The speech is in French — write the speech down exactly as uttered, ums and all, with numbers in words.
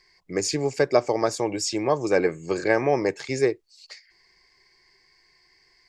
Mais si vous faites la formation de six mois, vous allez vraiment maîtriser.